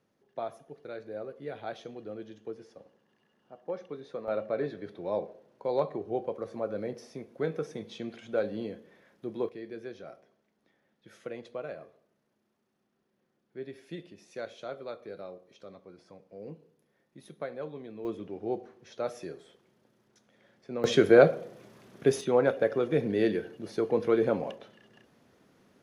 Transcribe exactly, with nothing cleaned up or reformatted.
Passe por trás dela e arraste mudando de posição. Após posicionar a parede virtual, coloque o ropo aproximadamente cinquenta centímetros da linha do bloqueio desejado, de frente para ela. Verifique se a chave lateral está na posição ON e se o painel luminoso do ropo está aceso. Se não estiver, pressione a tecla vermelha do seu controle remoto.